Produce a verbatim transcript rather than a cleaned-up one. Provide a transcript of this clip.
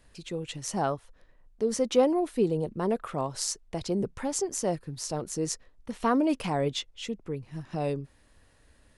Lady George herself, there was a general feeling at Manor Cross that in the present circumstances the family carriage should bring her home.